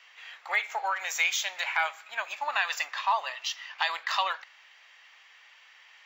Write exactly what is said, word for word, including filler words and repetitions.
Great for organization to have, you know, even when I was in college, I would color